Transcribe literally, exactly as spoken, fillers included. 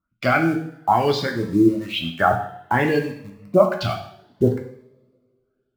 ganz außergewöhnlichen Gast, einen Doktor.